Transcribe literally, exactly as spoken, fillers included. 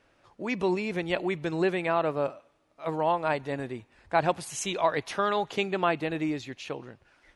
We believe, and yet we've been living out of a, a wrong identity. God, help us to see our eternal kingdom identity as your children.